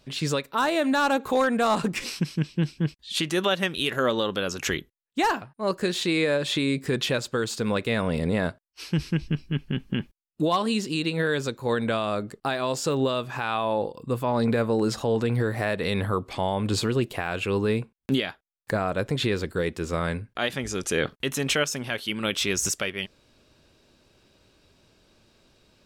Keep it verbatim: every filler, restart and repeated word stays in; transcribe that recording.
She's like, I am not a corn dog. She did let him eat her a little bit as a treat. Yeah, well, because she uh, she could chest burst him like Alien, yeah. While he's eating her as a corn dog, I also love how the Falling Devil is holding her head in her palm just really casually. Yeah. God, I think she has a great design. I think so too. It's interesting how humanoid she is despite being...